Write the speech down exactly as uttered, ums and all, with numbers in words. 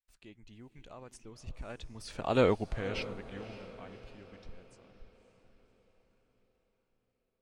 Der Kampf gegen die Jugendarbeitslosigkeit muss für alle europäischen Regierungen eine Priorität sein.